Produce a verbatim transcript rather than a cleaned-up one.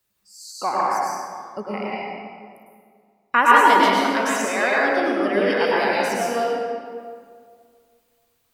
Scars. Okay. As I mentioned, I swear, like in literally every episode,